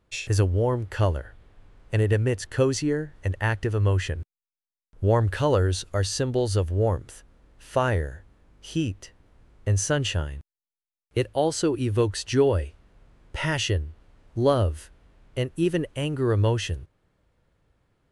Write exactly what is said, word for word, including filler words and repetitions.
is a warm color, and it emits cozier and active emotion. Warm colors are symbols of warmth, fire, heat, and sunshine. It also evokes joy, passion, love, and even anger emotion.